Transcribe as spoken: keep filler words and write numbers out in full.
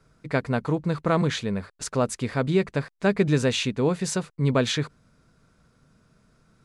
как на крупных промышленных, складских объектах, так и для защиты офисов, небольших